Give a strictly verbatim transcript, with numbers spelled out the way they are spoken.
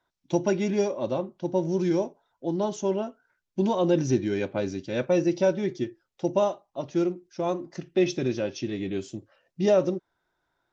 Topa geliyor adam, topa vuruyor. Ondan sonra bunu analiz ediyor yapay zeka. Yapay zeka diyor ki topa atıyorum şu an kırk beş derece açıyla geliyorsun. Bir adım